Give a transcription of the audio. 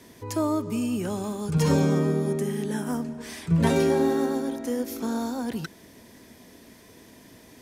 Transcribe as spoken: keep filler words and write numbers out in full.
تو بیا تا دلم نکرده فریاد